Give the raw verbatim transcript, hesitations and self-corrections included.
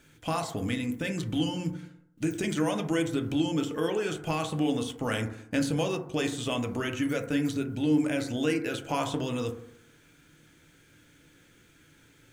possible, meaning things bloom, the things are on the bridge that bloom as early as possible in the spring, and some other places on the bridge, you've got things that bloom as late as possible into the